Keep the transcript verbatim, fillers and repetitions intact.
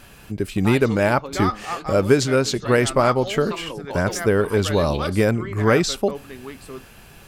If you need a map to uh, visit us at Grace Bible Church, that's there as well. Again, graceful